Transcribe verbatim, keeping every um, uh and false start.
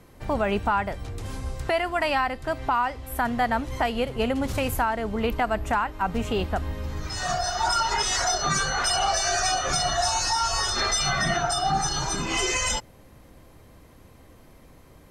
வழிபாடு. பெருவுடையாருக்கு பால், சந்தனம், தயிர், எலுமிச்சை சாறு உள்ளிட்டவற்றால் அபிஷேகம்.